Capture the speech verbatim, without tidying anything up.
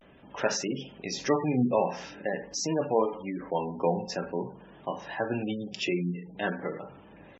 Cressy is dropping me off at Singapore Yu Huang Gong Temple of Heavenly Jade Emperor.